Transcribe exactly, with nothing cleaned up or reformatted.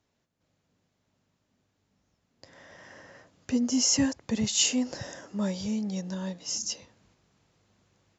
пятьдесят причин моей ненависти